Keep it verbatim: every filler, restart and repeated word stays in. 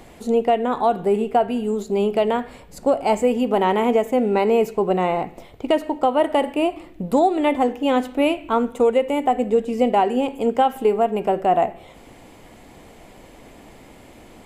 Use नहीं करना और दही का भी यूज़ नहीं करना। इसको ऐसे ही बनाना है जैसे मैंने इसको बनाया है, ठीक है। इसको कवर करके दो मिनट हल्की आंच पे हम छोड़ देते हैं ताकि जो चीज़ें डाली हैं इनका फ्लेवर निकल कर आए।